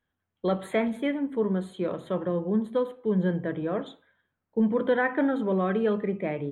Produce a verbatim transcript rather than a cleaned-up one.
L'absència d'informació sobre alguns dels punts anteriors comportarà que no es valori el criteri.